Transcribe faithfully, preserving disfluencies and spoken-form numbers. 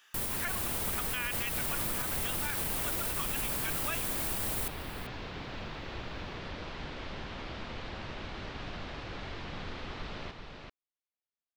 แค่ทำงานไงแต่ว่าลูกค้ามันเยอะมากมันต้องต่อกันอีกกันด้วย